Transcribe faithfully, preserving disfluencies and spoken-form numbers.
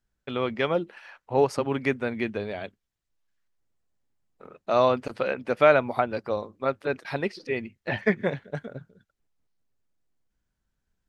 اللي هو الجمل. وهو صبور جدا جدا يعني. اه انت ف... انت فعلا محنك، اه ما تتحنكش تاني.